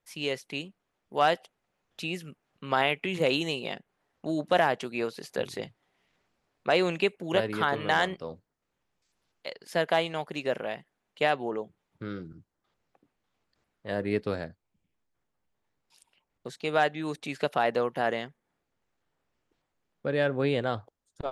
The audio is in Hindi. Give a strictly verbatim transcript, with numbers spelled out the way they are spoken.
सी एस टी, वो आज चीज माइनॉरिटी है ही नहीं है, वो ऊपर आ चुकी है उस स्तर से। भाई उनके पूरा यार ये तो मैं खानदान मानता हूँ। सरकारी नौकरी कर रहा है, क्या बोलो। हम्म। यार ये तो है। उसके बाद भी उस चीज का फायदा उठा रहे हैं। पर यार वही है ना,